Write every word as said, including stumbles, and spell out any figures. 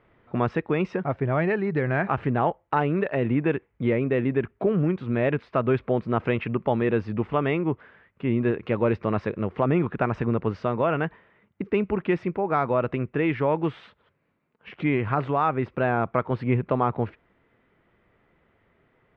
com uma sequência. Afinal ainda é líder, né? Afinal ainda é líder e ainda é líder com muitos méritos. Está dois pontos na frente do Palmeiras e do Flamengo, que, ainda, que agora estão na... No Flamengo, que está na segunda posição agora, né? E tem por que se empolgar agora. Tem três jogos, acho que razoáveis para conseguir retomar a confiança.